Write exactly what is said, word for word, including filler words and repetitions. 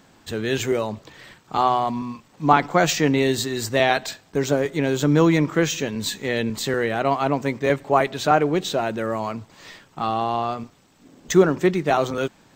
of Israel. Um, my question is, is that there's a, you know, there's a million Christians in Syria. I don't, I don't think they've quite decided which side they're on. Uh, two hundred fifty thousand of those